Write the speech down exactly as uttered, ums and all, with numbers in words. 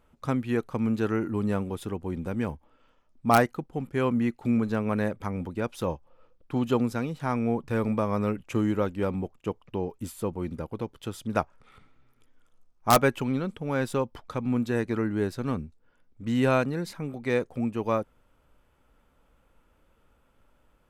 북한 비핵화 문제를 논의한 것으로 보인다며 마이크 폼페오 미 국무장관의 방북에 앞서 두 정상이 향후 대응 방안을 조율하기 위한 목적도 있어 보인다고 덧붙였습니다. 아베 총리는 통화에서 북한 문제 해결을 위해서는 미한일 삼국의 공조가